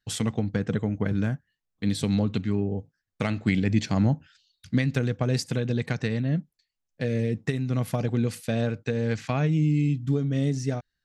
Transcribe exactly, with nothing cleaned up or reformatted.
possono competere con quelle, quindi sono molto più tranquille, diciamo, mentre le palestre delle catene eh, tendono a fare quelle offerte, fai due mesi a